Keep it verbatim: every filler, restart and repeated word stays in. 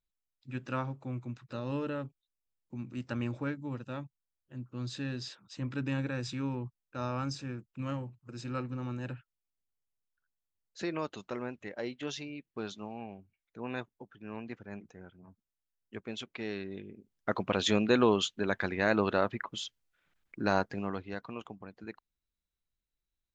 Yo trabajo con computadora con- y también juego, ¿verdad? Entonces, siempre es bien agradecido cada avance nuevo, por decirlo de alguna manera. Sí, no, totalmente. Ahí yo sí, pues no, tengo una opinión diferente, ¿verdad? Yo pienso que a comparación de los, de la calidad de los gráficos, la tecnología con los componentes de